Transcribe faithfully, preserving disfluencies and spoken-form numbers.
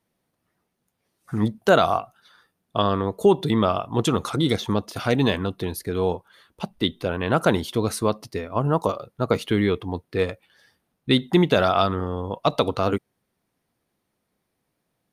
行ったら、あの、コート今、もちろん鍵が閉まってて入れないようになってるんですけど、パッて行ったらね、中に人が座ってて、あれ、中中人いるよと思って、で、行ってみたら、あの、会ったことある